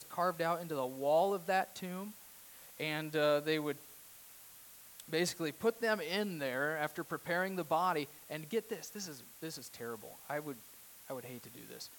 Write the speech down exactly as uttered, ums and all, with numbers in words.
carved out into the wall of that tomb, and uh, they would basically put them in there after preparing the body. And get this, this is this is terrible. I would I would hate to do this.